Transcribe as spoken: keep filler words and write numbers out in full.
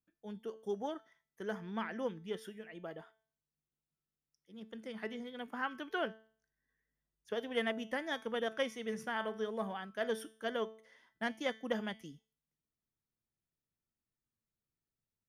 untuk kubur telah maklum dia sujud ibadah. Ini penting, hadis ni kena faham betul-betul. Sebab tu bila Nabi tanya kepada Qais bin Sa'ad radhiyallahu anhu, kalau kalau nanti aku dah mati,